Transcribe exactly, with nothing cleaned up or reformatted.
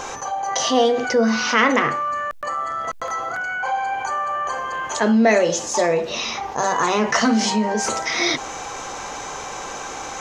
came to Hannah. I'm Mary, sorry, uh, I am confused.